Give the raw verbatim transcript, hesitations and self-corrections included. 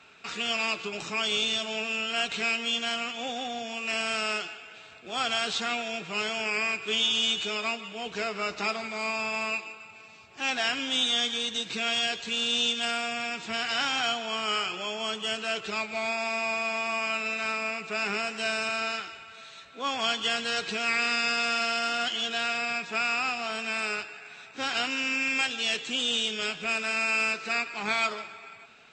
الآخرة خير لك من الأولى ولسوف يعطيك ربك فترضى ألم يجدك يتيما فآوى ووجدك ضالا فهدى ووجدك عائلا فأغنى فأما اليتيم فلا تقهر